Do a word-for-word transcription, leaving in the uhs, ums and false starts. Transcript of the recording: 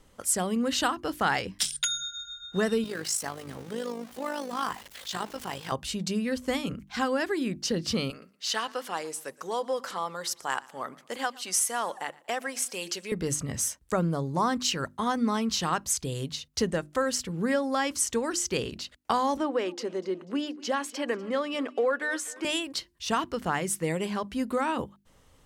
selling with Shopify. Whether you're selling a little or a lot, Shopify helps you do your thing, however you cha-ching. Shopify is the global commerce platform that helps you sell at every stage of your business. From the launch your online shop stage to the first real-life store stage, all the way to the did we just hit a million orders stage. Shopify's there to help you grow.